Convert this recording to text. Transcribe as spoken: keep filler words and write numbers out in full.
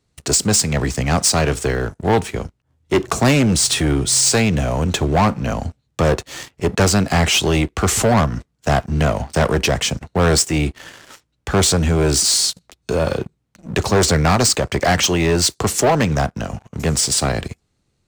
dismissing everything outside of their worldview. It claims to say no and to want no, but it doesn't actually perform that no, that rejection. Whereas the person who is uh, declares they're not a skeptic actually is performing that no against society.